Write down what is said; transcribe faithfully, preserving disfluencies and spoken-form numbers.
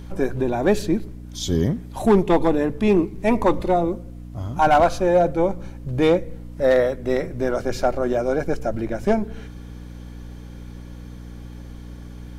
de la BESIR, sí, junto con el pin encontrado, ajá, a la base de datos de, eh, de, de los desarrolladores de esta aplicación.